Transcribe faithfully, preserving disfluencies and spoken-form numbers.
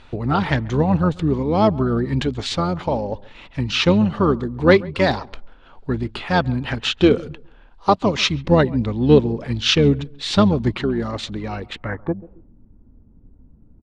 But when I had drawn her through the library into the side hall and shown her the great gap where the cabinet had stood, I thought she brightened a little and showed some of the curiosity I expected.